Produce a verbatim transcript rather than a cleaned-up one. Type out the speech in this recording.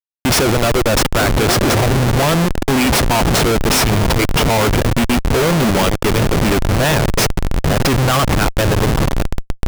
He says another best practice is having one police officer at the scene take charge and be the only one given clear commands. That did not happen in the